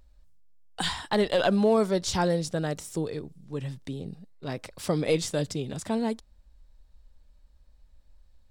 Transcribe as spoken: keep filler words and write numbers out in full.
and it, a more of a challenge than I'd thought it would have been. Like from age thirteen, I was kind of like,